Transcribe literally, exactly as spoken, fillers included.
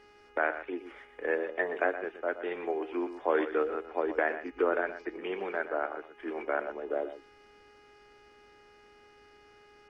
برخی انقدر نسبت به این موضوع پایدار پایبندی دارن که میمونن و توی اون برنامه ورزشی.